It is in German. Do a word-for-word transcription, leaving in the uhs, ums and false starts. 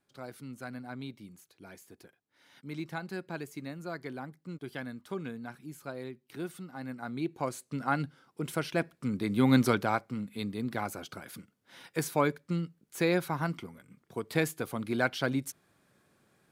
Gazastreifen seinen Armeedienst leistete. Militante Palästinenser gelangten durch einen Tunnel nach Israel, griffen einen Armeeposten an und verschleppten den jungen Soldaten in den Gazastreifen. Es folgten zähe Verhandlungen, Proteste von Gilad Shalit